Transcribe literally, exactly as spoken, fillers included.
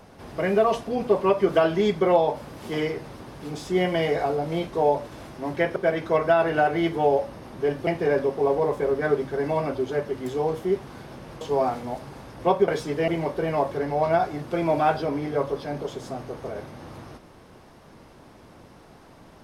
Prenderò spunto proprio dal libro che insieme all'amico, nonché per ricordare l'arrivo del presidente del dopolavoro ferroviario di Cremona, Giuseppe Ghisolfi, questo anno, proprio presidente del primo treno a Cremona il primo maggio milleottocentosessantatré.